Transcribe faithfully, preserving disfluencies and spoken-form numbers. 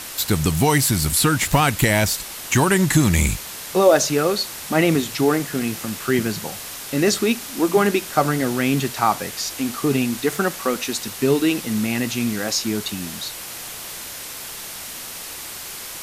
Of the Voices of Search podcast, Jordan Cooney. Hello S E Os, my name is Jordan Cooney from Previsible, and this week we're going to be covering a range of topics, including different approaches to building and managing your S E O teams.